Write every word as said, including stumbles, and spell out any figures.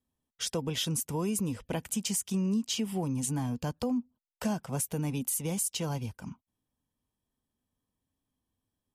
что большинство из них практически ничего не знают о том, как восстановить связь с человеком.